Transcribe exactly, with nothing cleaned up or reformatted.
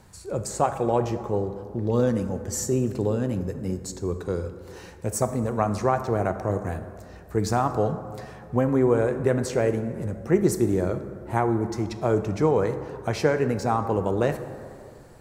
of psychological learning or perceived learning that needs to occur. That's something that runs right throughout our program. For example, when we were demonstrating in a previous video how we would teach Ode to Joy, I showed an example of a left